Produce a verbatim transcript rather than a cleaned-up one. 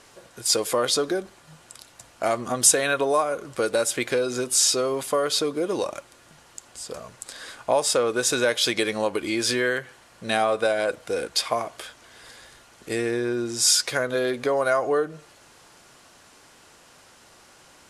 So far, so good. I'm, I'm saying it a lot, but that's because it's so far, so good a lot. So, also, this is actually getting a little bit easier now that the top is kind of going outward.